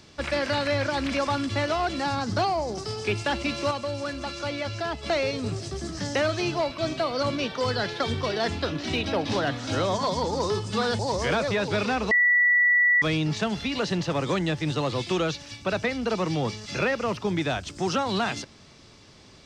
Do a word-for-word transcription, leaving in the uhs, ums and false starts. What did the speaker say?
Terra de Radio Barcelona dos, que está situado en la calle Castell. Te lo digo con todo mi corazón, corazoncito, corazón. Gràcies, Bernardo. Veïns s'enfila sense vergonya fins a les altures per aprendre vermut, rebre els convidats, posar el nas